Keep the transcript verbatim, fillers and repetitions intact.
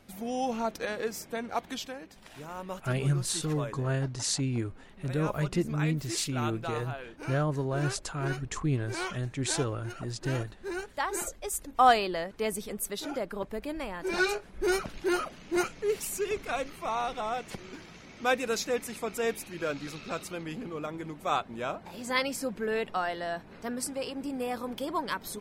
Wo hat er es denn abgestellt? I am so glad to see you, and oh, I didn't mean to see you again. Now the last tie between us and Drusilla is dead. Das ist Eule, der sich inzwischen der Gruppe genähert hat. Ich sehe kein Fahrrad. Meint ihr, das stellt sich von selbst wieder an diesen Platz, wenn wir hier nur lang genug warten, ja? Ey, sei nicht so blöd, Eule. Dann müssen wir eben die nähere Umgebung absuchen.